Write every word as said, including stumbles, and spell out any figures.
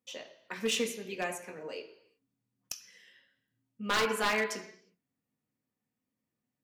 shit. I'm sure some of you guys can relate. My desire to